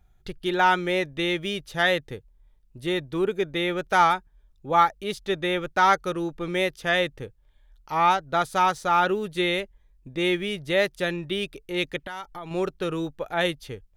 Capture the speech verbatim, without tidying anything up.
लाठकिलामे देवी छथि, जे दुर्ग देवता वा इष्टदेवताक रूपमे छथि आ दसाशारु जे देवी जयचण्डीक एकटा अमूर्त रूप अछि।